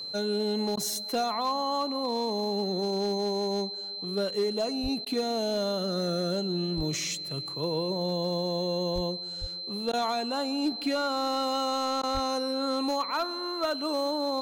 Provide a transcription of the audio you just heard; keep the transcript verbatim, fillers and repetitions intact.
المستعان وإليك المشتكى وعليك المعول